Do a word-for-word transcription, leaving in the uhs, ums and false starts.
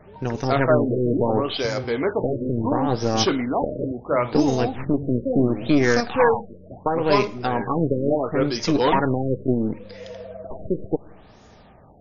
No, without having to worry about bolting bras up, doing like freaking cool here. By the way, um, I'm the one to automatically